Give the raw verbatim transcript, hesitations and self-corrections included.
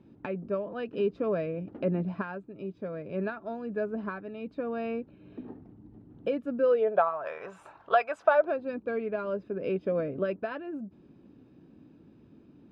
I don't like H O A, and it has an H O A. And not only does it have an H O A, it's a billion dollars. Like, it's five hundred thirty dollars for the H O A. Like, that is